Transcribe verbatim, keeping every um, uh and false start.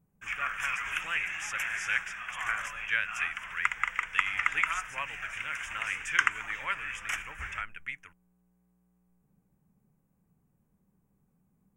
Got past the Flames seven six, past the Jets eight three. The Leafs throttled the Canucks nine two, and the Oilers needed overtime to beat the